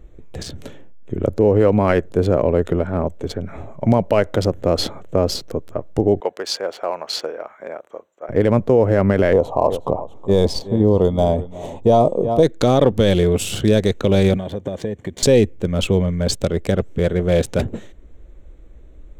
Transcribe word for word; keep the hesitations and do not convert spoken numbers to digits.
itsensä. Kyllä tuohi oma itsensä oli, kyllä hän otti sen oman paikkansa taas, taas tota, pukukopissa ja saunassa ja, ja tota, ilman tuohia meillä ei olisi hauskaa. Jes, juuri näin. Ja Pekka Arpelius, Jääkiekkoleijona sata seitsemänkymmentäseitsemän Suomen mestari Kärppien riveistä.